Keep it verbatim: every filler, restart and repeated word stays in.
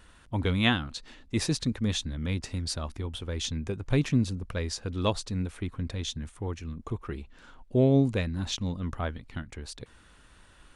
On going out, the Assistant Commissioner made to himself the observation that the patrons of the place had lost in the frequentation of fraudulent cookery all their national and private characteristics.